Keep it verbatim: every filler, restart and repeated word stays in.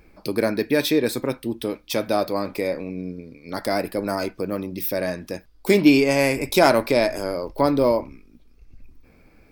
grande piacere, soprattutto ci ha dato anche un, una carica, un hype non indifferente. Quindi è, è chiaro che eh, quando